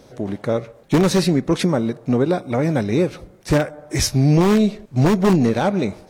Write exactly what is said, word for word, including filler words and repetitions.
publicar. Yo no sé si mi próxima novela la vayan a leer. O sea, es muy, muy vulnerable.